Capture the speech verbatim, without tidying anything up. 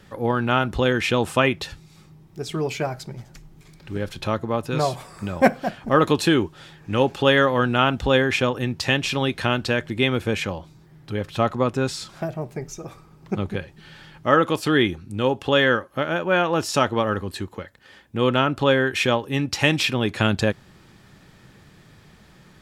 Or non-player shall fight. This rule shocks me. Do we have to talk about this? No. No. Article two, no player or non-player shall intentionally contact a game official. Do we have to talk about this? I don't think so. Okay. Article three, no player... Uh, well, let's talk about Article two quick. No non-player shall intentionally contact...